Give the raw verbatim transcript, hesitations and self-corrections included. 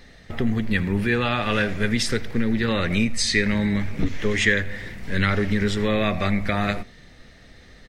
O tom hodně mluvila, ale ve výsledku neudělala nic, jenom to, že Národní rozvojová banka